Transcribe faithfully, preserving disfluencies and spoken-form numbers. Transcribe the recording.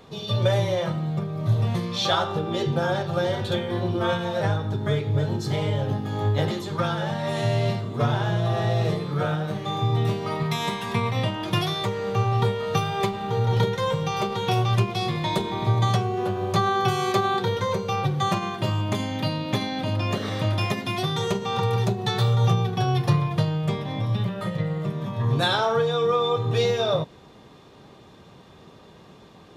Man shot the midnight lantern right out the brakeman's hand, and it's right, right, right. Now railroad bill